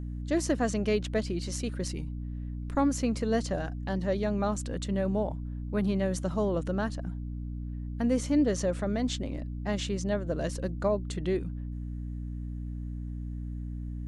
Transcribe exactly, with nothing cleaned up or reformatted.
Joseph has engaged Betty to secrecy, promising to let her and her young master to know more when he knows the whole of the matter, and this hinders her from mentioning it, as she is nevertheless agog to do.